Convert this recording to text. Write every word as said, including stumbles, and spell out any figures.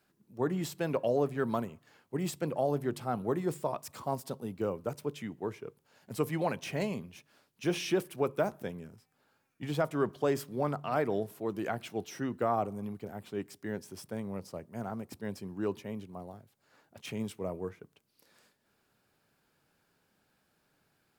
Where do you spend all of your money? Where do you spend all of your time? Where do your thoughts constantly go? That's what you worship. And so if you want to change, just shift what that thing is. You just have to replace one idol for the actual true God, and then we can actually experience this thing where it's like, man, I'm experiencing real change in my life. I changed what I worshiped.